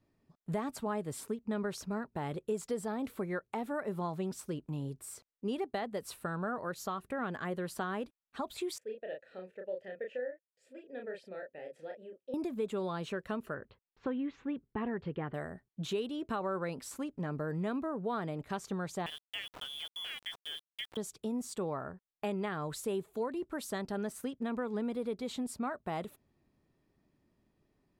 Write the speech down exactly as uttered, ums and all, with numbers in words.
That's why the Sleep Number Smart Bed is designed for your ever-evolving sleep needs. Need a bed that's firmer or softer on either side? Helps you sleep at a comfortable temperature? Sleep Number Smart Beds let you individualize your comfort, so you sleep better together. J D Power ranks Sleep Number number one in customer sat just in store. And now save forty percent on the Sleep Number limited edition smart bed